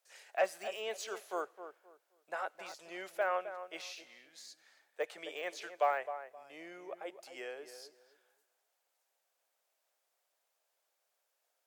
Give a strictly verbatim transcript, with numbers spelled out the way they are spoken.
as the answer for not these newfound issues that can be answered by new ideas,